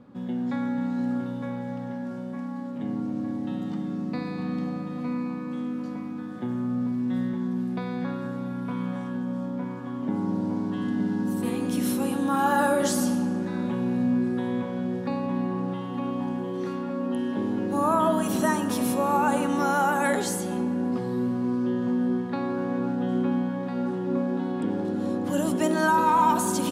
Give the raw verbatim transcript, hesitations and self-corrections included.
Been lost.